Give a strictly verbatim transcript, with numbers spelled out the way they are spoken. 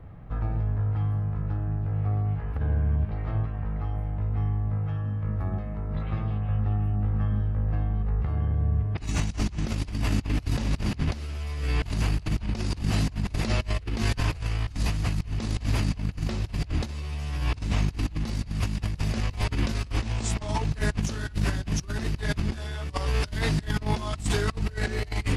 Smoking, tripping, drinking, never thinking what's to be.